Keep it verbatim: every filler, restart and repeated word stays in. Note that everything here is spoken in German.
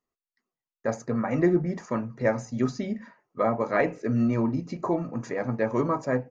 Das Gemeindegebiet von Pers Jussy war bereits im Neolithikum und während der Römerzeit